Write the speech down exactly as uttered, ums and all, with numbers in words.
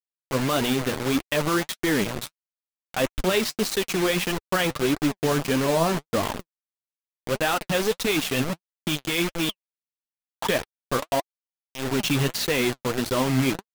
for money that we ever experienced. I placed the situation frankly before General Armstrong. Without hesitation, he gave me a check for all which he had saved for his own use.